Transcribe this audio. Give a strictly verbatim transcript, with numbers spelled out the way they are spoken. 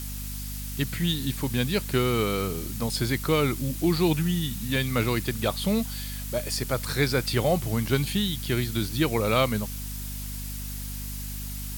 Et puis, il faut bien dire que euh, dans ces écoles où aujourd'hui il y a une majorité de garçons, bah, c'est pas très attirant pour une jeune fille qui risque de se dire « Oh là là, mais non ».